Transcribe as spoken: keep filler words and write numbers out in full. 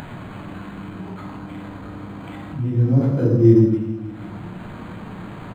девяносто девять